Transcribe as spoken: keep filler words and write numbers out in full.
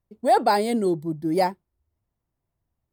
wee banye n'obodo ya.